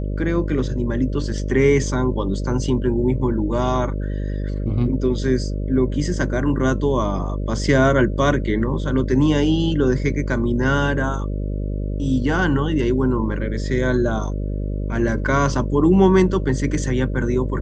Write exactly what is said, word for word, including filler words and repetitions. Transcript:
creo que los animalitos se estresan cuando están siempre en un mismo lugar. Ujú. Entonces lo quise sacar un rato a pasear al parque, ¿no? O sea, lo tenía ahí, lo dejé que caminara y ya, ¿no? Y de ahí, bueno, me regresé a la, a la casa. Por un momento pensé que se había perdido